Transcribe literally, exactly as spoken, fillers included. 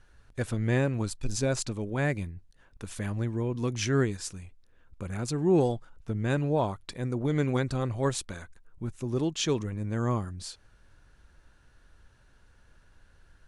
If a man was possessed of a wagon, the family rode luxuriously, but as a rule the men walked and the women went on horseback with the little children in their arms.